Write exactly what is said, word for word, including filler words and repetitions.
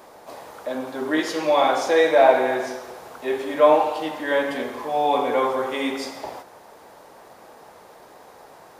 And the reason why I say that is, if you don't keep your engine cool and it overheats,